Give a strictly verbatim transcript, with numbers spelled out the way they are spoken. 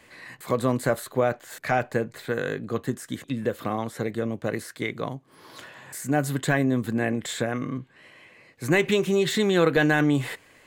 wchodząca w skład katedr gotyckich Ile-de-France, regionu paryskiego, z nadzwyczajnym wnętrzem, z najpiękniejszymi organami